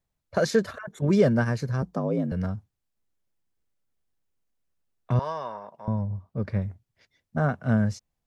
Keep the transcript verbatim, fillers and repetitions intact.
他是他主演的还是他导演的呢？哦哦，OK，那嗯。